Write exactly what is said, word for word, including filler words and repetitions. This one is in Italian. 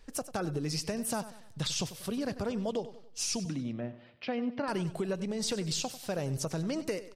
tale dell'esistenza da soffrire però in modo sublime, cioè entrare in quella dimensione di sofferenza talmente